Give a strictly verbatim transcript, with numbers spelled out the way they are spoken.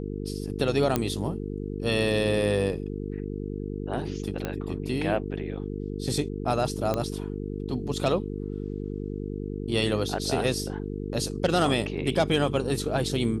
Te lo digo ahora mismo, ¿eh? eh... Adastra con DiCaprio. Sí, sí, Adastra, Adastra. Tú búscalo y ahí lo ves. Sí, es, es, perdóname, okay. DiCaprio no, perdón, ay, soy